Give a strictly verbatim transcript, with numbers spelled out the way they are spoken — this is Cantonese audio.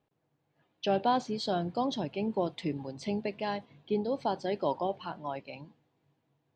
在巴士上剛才經過屯門青碧街，見到發仔哥哥拍外景